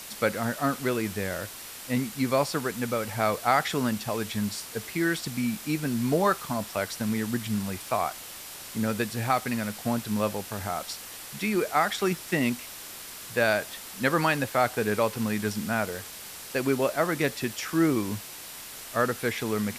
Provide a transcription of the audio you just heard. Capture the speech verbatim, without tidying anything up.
but aren't aren't really there. And you've also written about how actual intelligence appears to be even more complex than we originally thought. You know, that's happening on a quantum level, perhaps. Do you actually think that, never mind the fact that it ultimately doesn't matter, that we will ever get to true artificial or mechanical